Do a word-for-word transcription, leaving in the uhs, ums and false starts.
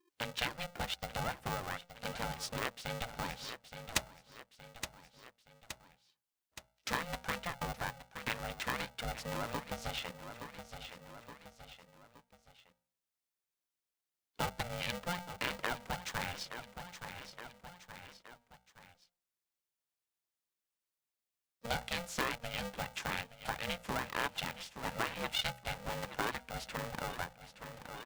and gently push the door forward until it snaps into place. Turn the printer over and return it to its normal position. Open the input and output trays. Look inside the input tray for any foreign objects that might have shifted when the product was turned over.